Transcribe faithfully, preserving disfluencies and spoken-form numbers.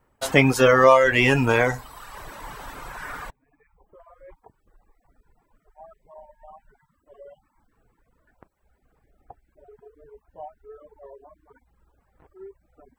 things that are already in there.